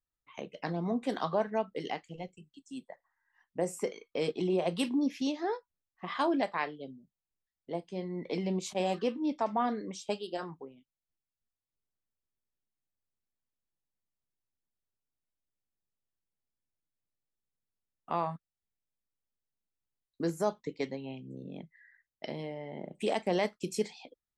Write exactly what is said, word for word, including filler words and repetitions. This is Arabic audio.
حاجة أنا ممكن أجرب الأكلات الجديدة، بس اللي يعجبني فيها هحاول أتعلمه، لكن اللي مش هيعجبني طبعا مش هاجي جنبه يعني. اه، بالظبط كده يعني. آه في أكلات كتير